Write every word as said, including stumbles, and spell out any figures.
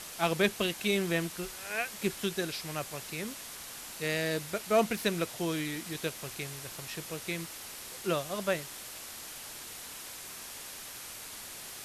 הרבה פרקים והם קיפצו את זה לשמונה פרקים. ביום פליס הם לקחו יותר פרקים, זה חמישים פרקים, לא, ארבעים.